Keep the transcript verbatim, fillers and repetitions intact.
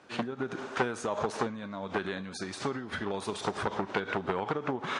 hiljadite zaposlen je na Odeljenju za istoriju Filozofskog fakulteta u Beogradu,